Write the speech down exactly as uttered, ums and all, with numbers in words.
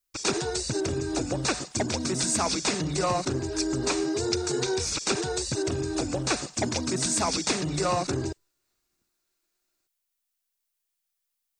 This is how we do, y'all. This is how we do, y'all.